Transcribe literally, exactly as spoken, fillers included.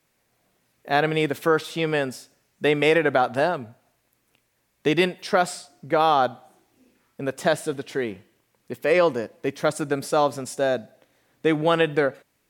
Adam and Eve, the first humans, they made it about them. They didn't trust God in the test of the tree. They failed it. They trusted themselves instead. They wanted their